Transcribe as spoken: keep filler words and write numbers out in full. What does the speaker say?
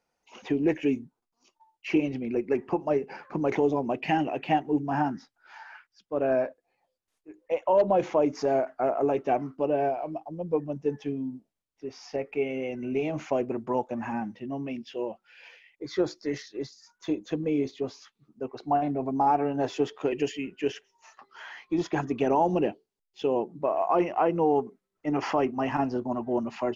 to literally change me, like like put my put my clothes on. I can't I can't move my hands. But uh, all my fights are, are, are like that. But uh, I, I remember I went into the second lane fight with a broken hand. You know what I mean? So it's just it's, it's to to me it's just like it's mind over matter, and that's just just you just you just have to get on with it. So, but I I know in a fight my hands are going to go in the first